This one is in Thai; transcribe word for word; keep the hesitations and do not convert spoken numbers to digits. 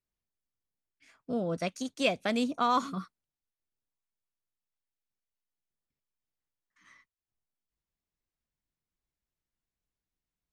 โอ้จะขี้เกียจปะนี่อ้อ